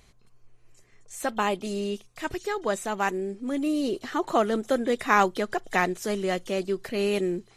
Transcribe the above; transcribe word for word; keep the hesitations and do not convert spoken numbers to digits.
สบายดีข้าพเจ้าบัวสวรรค์มื้อนี้เฮาขอเริ่มต้นด้วยข่าวเกี่ยวกับการช่วยเหลือแก่ยูเครน